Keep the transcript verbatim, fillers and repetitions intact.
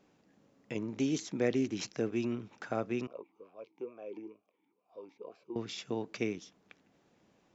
And this very disturbing carving of a watermelon was also showcased.